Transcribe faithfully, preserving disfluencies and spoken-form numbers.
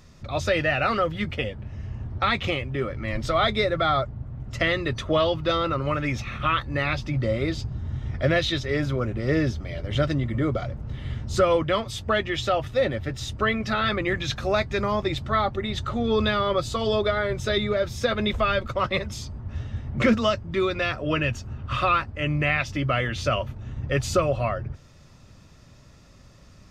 I'll say that. I don't know if you can. I can't do it, man. So I get about ten to twelve done on one of these hot, nasty days. And that's just is what it is, man. There's nothing you can do about it. So don't spread yourself thin. If it's springtime and you're just collecting all these properties, cool, now I'm a solo guy and say you have seventy-five clients. Good luck doing that when it's hot and nasty by yourself. It's so hard.